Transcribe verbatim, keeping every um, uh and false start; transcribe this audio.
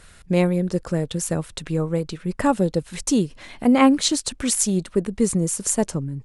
Miriam declared herself to be already recovered of fatigue and anxious to proceed with the business of settlement.